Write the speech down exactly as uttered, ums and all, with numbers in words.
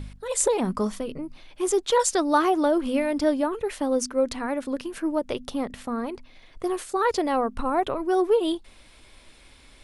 I say, Uncle Phaeton, is it just to lie low here until yonder fellows grow tired of looking for what they can't find, then a flight on our part, or will we—